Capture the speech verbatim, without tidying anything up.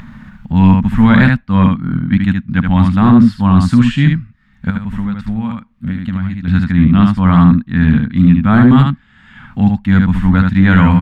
Och på fråga ett då, vilket japanskt land, svarar han sushi. På fråga två, vilken var Hitlers älskarinna, svarar han eh, Ingrid Bergman. Och eh, på fråga tre då,